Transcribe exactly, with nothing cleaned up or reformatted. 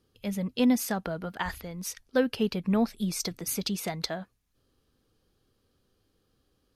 is an inner suburb of Athens, located northeast of the city centre.